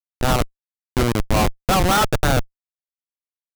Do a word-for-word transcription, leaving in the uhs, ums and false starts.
not allowed to